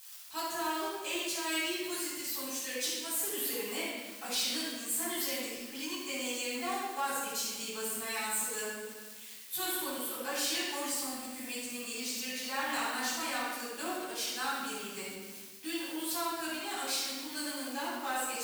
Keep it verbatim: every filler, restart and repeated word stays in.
Hatta H I V pozitif sonuçları çıkması üzerine aşının insan üzerindeki klinik deneylerinden vazgeçildiği basına yansıdı. Söz konusu aşı, Morrison hükümetinin geliştiricilerle anlaşma yaptığı dört aşıdan biriydi. Dün ulusal kabine aşının kullanımından vazgeçti.